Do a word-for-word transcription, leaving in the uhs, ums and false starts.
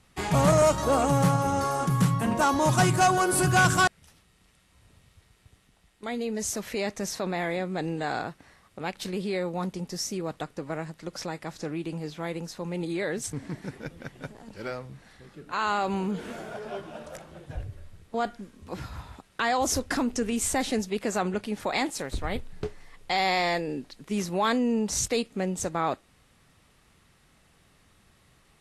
My name is Sofia Tesfamariam, and uh, I'm actually here wanting to see what Doctor Barahat looks like after reading his writings for many years. um, what I also come to these sessions because I'm looking for answers, right? And these one statements about